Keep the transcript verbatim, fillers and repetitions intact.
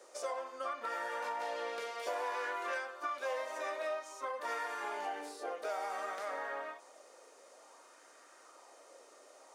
Son honneur préfère tous les aînés sont devenus soldats.